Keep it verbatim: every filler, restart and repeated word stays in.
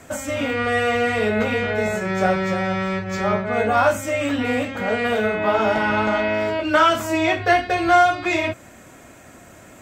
चाचा चपरासी लिखल बा ना सीट न भी